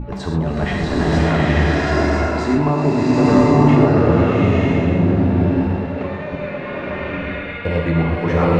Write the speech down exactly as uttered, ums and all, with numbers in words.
co měl naše cenné známky. Syn má po vystavenou. Tady by mohl požádat